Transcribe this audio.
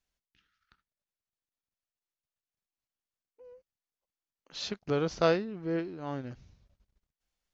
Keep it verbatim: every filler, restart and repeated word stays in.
Şıkları say ve aynen.